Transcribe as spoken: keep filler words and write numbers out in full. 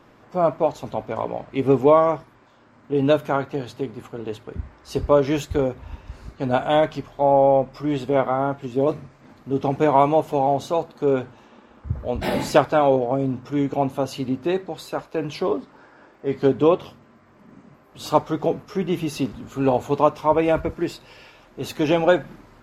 peu importe son tempérament. Il veut voir les neuf caractéristiques du fruit de l'esprit. C'est pas juste que il y en a un qui prend plus vers un, plus vers l'autre. Nos tempéraments feront en sorte que on, certains auront une plus grande facilité pour certaines choses et que d'autres sera plus, plus difficile. Il leur faudra travailler un peu plus. Et ce que j'aimerais